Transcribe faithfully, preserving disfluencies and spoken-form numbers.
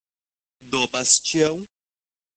do Bastião